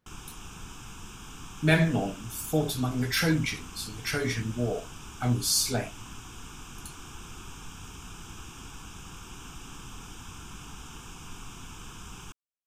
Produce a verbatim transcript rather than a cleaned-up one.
Memnon fought among the Trojans in the Trojan War and was slain.